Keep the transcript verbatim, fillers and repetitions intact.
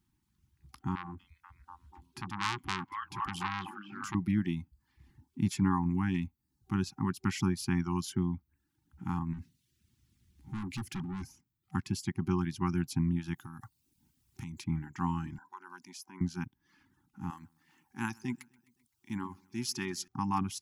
um, to develop our art, to preserve true beauty, each in our own way. But I would especially say those who, um, who are gifted with artistic abilities, whether it's in music or painting or drawing or whatever, these things that, um, and I think, you know, these days, a lot of